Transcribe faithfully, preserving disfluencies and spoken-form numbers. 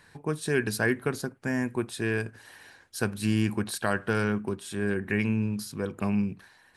कुछ डिसाइड कर सकते हैं, कुछ सब्जी, कुछ स्टार्टर, कुछ ड्रिंक्स वेलकम,